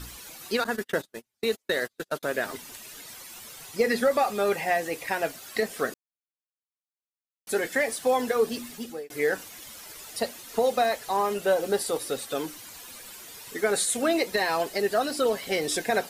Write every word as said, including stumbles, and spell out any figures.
You don't have to trust me. See, it's there. It's just upside down. Yeah, this robot mode has a kind of different. So to transform no heat, heat wave here, t pull back on the, the missile system. You're going to swing it down, and it's on this little hinge, so kind of